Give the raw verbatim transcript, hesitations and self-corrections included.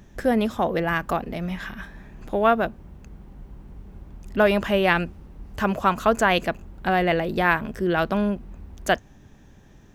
คืออันนี้ขอเวลาก่อนได้ไหมคะเพราะว่าแบบเรายังพยายามทำความเข้าใจกับอะไรหลายๆอย่างคือเราต้องจัด